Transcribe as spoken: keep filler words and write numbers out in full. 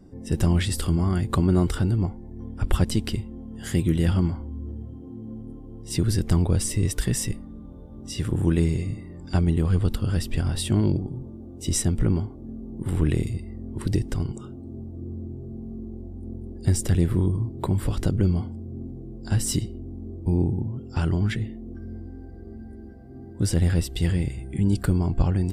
Cet enregistrement est comme un entraînement à pratiquer régulièrement. Si vous êtes angoissé et stressé, si vous voulez améliorer votre respiration ou si simplement vous voulez vous détendre, installez-vous confortablement, assis ou allongé. Vous allez respirer uniquement par le nez.